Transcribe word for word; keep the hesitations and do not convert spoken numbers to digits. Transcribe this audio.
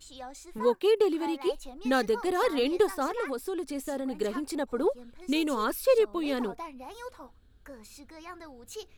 ఒకే డెలివరీకి నా దగ్గర రెండు సార్లు వసూలు చేశారని గ్రహించినప్పుడు నేను ఆశ్చర్యపోయాను.